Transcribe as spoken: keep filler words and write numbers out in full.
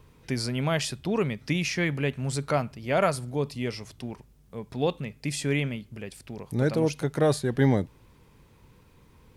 ты занимаешься турами, ты еще и, блядь, музыкант. Я раз в год езжу в тур плотный, ты все время, блядь, в турах. Но это вот что... как раз, я понимаю,